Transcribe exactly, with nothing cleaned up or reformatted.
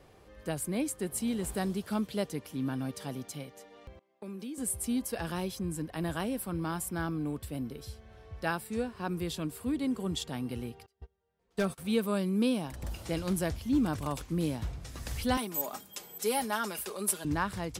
Das nächste Ziel ist dann die komplette Klimaneutralität. Um dieses Ziel zu erreichen, sind eine Reihe von Maßnahmen notwendig. Dafür haben wir schon früh den Grundstein gelegt. Doch wir wollen mehr, denn unser Klima braucht mehr. Climore, der Name für unseren nachhaltigen